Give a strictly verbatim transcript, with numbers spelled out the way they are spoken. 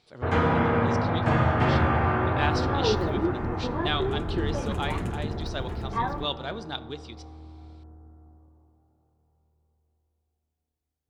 if everyone is coming from an abortion, you asked her, is she coming for an abortion? Now, I'm curious, so I, I do sidewalk counseling as well, but I was not with you.